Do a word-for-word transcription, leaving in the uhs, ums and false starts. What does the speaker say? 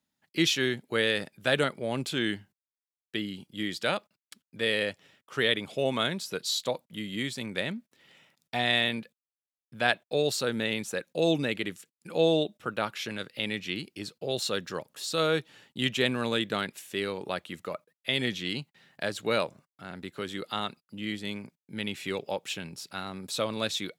issue where they don't want to be used up. They're creating hormones that stop you using them. And that also means that all negative, all production of energy is also dropped. So you generally don't feel like you've got energy as well um, because you aren't using many fuel options. Um, so unless you